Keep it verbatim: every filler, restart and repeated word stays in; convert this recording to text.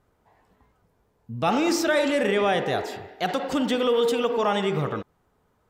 বানু ইসরাইলের রেওয়ায়েতে আছে, এতক্ষণ যেগুলো বলছে এগুলো কোরআনেরই ঘটনা।